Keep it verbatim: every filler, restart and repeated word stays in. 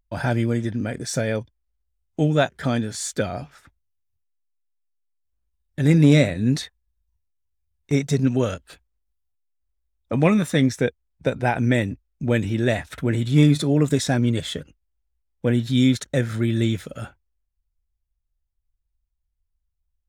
or have you when he didn't make the sale, all that kind of stuff. And in the end, it didn't work. And one of the things that that, that meant when he left, when he'd used all of this ammunition, when he'd used every lever,